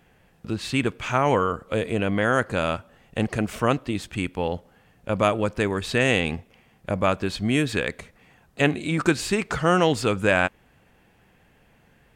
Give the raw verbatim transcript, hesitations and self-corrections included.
the seat of power in America and confront these people about what they were saying about this music. And you could see kernels of that.